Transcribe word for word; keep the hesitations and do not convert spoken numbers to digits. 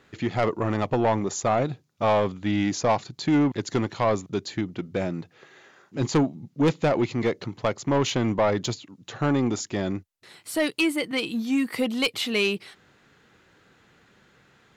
If you have it running up along the side of the soft tube, it's going to cause the tube to bend. And so with that, we can get complex motion by just turning the skin. So is it that you could literally